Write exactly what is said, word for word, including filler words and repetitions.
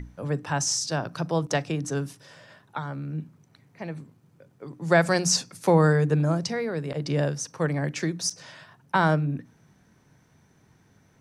over the past uh, couple of decades of um, kind of reverence for the military or the idea of supporting our troops. Um,